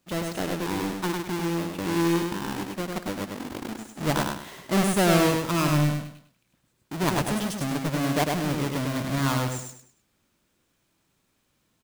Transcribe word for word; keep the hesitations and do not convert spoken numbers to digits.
just started my own entrepreneurial journey uh, through a couple of different things. Yeah, and so, um, yeah, it's interesting because I mean, definitely what you're doing right now is